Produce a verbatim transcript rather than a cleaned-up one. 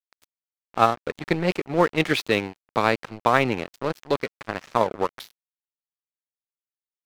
Uh, but you can make it more interesting by combining it. So let's look at kind of how it works.